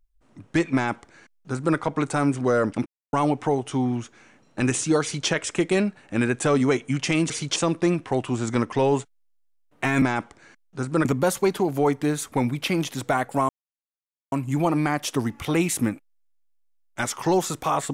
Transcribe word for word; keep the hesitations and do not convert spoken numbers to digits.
bitmap, there's been a couple of times where I'm around with Pro Tools and the C R C checks kick in and it'll tell you, wait, you change something, Pro Tools is going to close. And map, there's been a, the best way to avoid this, when we change this background, you want to match the replacement as close as possible